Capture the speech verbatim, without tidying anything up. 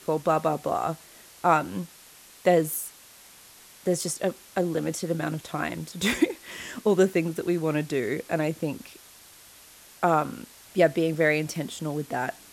blah, blah, blah. Um, there's there's just a, a limited amount of time to do all the things that we want to do. And I think, um, yeah, being very intentional with that